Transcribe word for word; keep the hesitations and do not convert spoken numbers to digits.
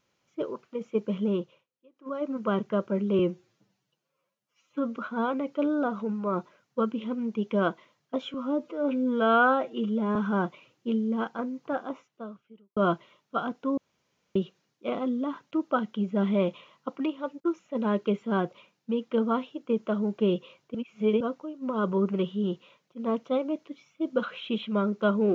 से उठने से पहले ये दुआए मुबारका पढ़ लें। सुब्हानकल्लाहुम्मा व बिहम्दिका अशहदु अल्ला इलाहा इल्ला अंता अस्तगफिरुका व अतूबु इलैक। ए अल्लाह तू पाकीज़ा है, अपनी हम्दो सना के साथ मैं गवाही देता हूँ कि तेरे सिवा कोई माबूद नहीं, चनाचे मैं तुझसे बख्शिश मांगता हूँ।